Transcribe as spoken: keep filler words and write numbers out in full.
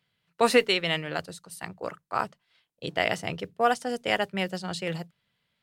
positiivinen yllätys, kun sen kurkkaat itse ja senkin puolesta sä tiedät, miltä se on sillä